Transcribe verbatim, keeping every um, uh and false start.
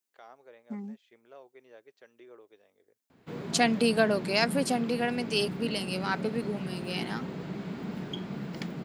काम करेंगे अपने, शिमला होके नहीं जाके चंडीगढ़ होके जाएंगे फिर। चंडीगढ़ होके यार, फिर चंडीगढ़ में देख भी लेंगे, वहाँ पे भी घूमेंगे है ना।